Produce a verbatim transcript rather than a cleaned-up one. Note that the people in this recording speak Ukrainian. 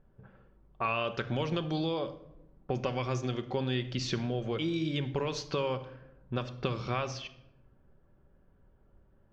А так можна було, Полтавагаз не виконує якісь умови, і їм просто Нафтогаз